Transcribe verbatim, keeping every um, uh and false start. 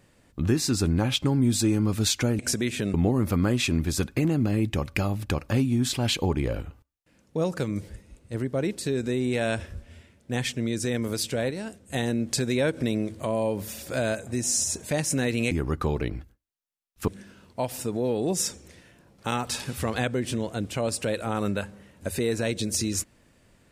This is a National Museum of Australia exhibition. For more information, visit n m a dot gov dot a u slash audio. Welcome, everybody, to the uh, National Museum of Australia and to the opening of uh, this fascinating recording. For Off the Walls, art from Aboriginal and Torres Strait Islander affairs agencies.